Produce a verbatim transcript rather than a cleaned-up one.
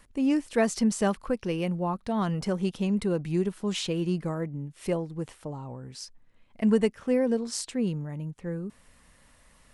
The youth dressed himself quickly and walked on until he came to a beautiful shady garden filled with flowers, and with a clear little stream running through.